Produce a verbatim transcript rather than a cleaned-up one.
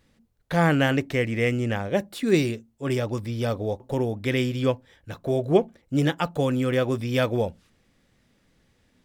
Kana nĩ kerire nyina gatiũĩ ũrĩa gũthiagwo kũrũngĩrĩirio, na kwoguo nyina akonio ũrĩa gũthiagwo.